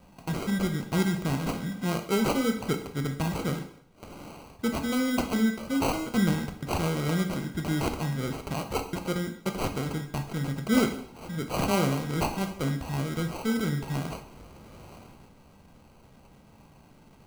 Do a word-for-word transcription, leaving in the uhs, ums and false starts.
one hundred eighty-seven are also equipped with a battery, which means an increasing amount of solar energy produced on those trucks is getting exported back into the grid, which however has been powered as feed-in power.